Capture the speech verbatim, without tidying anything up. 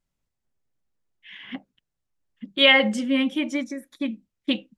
E adivinha que diz que, que